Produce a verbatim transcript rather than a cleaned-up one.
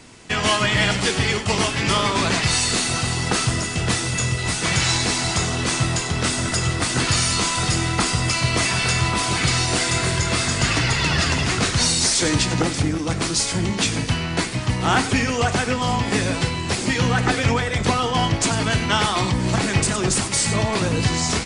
Stranger, don't feel like I'm a stranger. I feel like I belong here. Feel like I've been waiting for a long time, and now I can tell you some stories.